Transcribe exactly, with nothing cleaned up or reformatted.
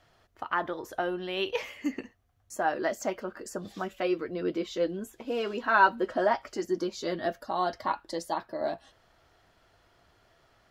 for adults only. So let's take a look at some of my favourite new editions. Here we have the collector's edition of Cardcaptor Sakura.